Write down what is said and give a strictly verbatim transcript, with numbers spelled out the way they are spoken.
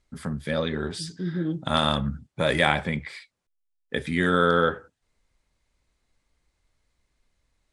from failures. Mm-hmm. Um, but yeah, I think if you're